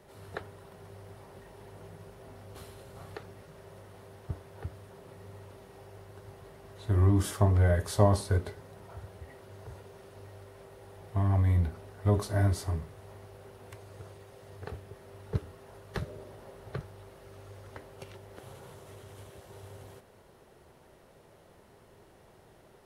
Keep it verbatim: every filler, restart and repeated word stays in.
The roofs from the exhausted. I mean, looks handsome.